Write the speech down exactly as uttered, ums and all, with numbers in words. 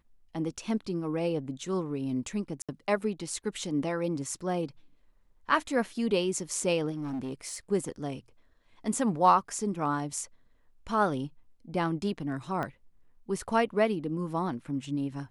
and the tempting array of the jewelry and trinkets of every description therein displayed, after a few days of sailing on the exquisite lake, and some walks and drives, Polly, down deep in her heart, was quite ready to move on from Geneva.